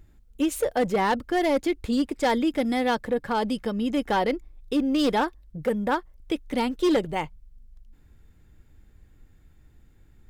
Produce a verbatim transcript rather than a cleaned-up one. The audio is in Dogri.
इस अजैबघरै च ठीक चाल्ली कन्नै रक्ख रखाऽ दी कमी दे कारण एह् न्हेरा, गंदा ते क्रैंह्की लगदा ऐ।